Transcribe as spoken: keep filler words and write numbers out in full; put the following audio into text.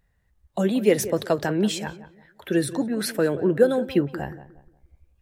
Oliwier spotkał tam misia, który zgubił swoją ulubioną piłkę.